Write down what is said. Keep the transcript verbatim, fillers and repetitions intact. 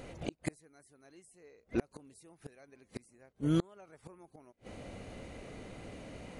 y que se nacionalice la Comisión Federal de Electricidad, no la reforma con